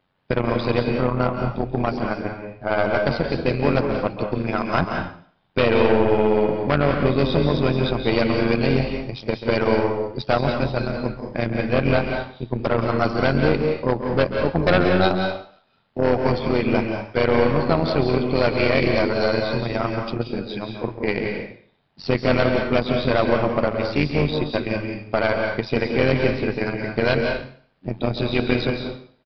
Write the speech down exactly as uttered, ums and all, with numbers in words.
pero me gustaría comprar una un poco más grande. Uh, la casa que tengo la comparto con mi mamá, pero bueno, los dos somos dueños, aunque ella no vive en ella, este, pero estábamos pensando en, en venderla y comprar una más grande, o, o comprar una o construirla, pero no estamos seguros todavía, y la verdad eso me llama mucho la atención porque sé que a largo plazo será bueno para mis hijos y también para que se le quede quien se le tenga que quedar. Entonces yo pienso